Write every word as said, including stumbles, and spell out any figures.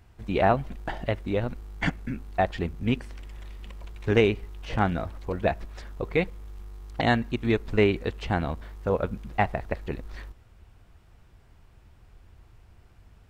the end, at the end, actually mix play channel for that. Okay, and it will play a channel, so an effect actually.